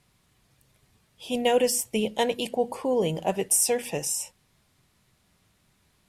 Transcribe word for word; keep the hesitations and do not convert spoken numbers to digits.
He noticed the unequal cooling of its surface.